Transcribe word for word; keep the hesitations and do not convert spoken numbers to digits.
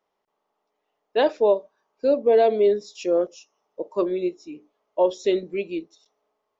Therefore, Kilbreda means "church" or "community" of Saint Brigid.